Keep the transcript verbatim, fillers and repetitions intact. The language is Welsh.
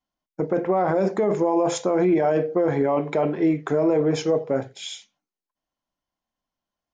Y bedwaredd gyfrol o storïau byrion gan Eigra Lewis Roberts.